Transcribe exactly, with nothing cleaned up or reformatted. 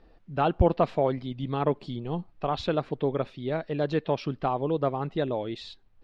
Dal portafogli di Marocchino trasse la fotografia e la gettò sul tavolo davanti a Loïs.